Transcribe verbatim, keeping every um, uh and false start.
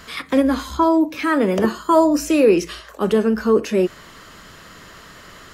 And in the whole canon, in the whole series of Dove and Coultry,